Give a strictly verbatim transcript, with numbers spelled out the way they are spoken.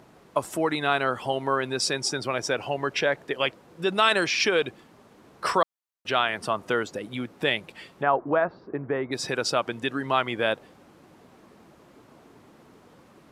a forty-niner homer in this instance when I said homer check. They, like, the Niners should crush the Giants on Thursday, you would think. Now, Wes in Vegas hit us up and did remind me that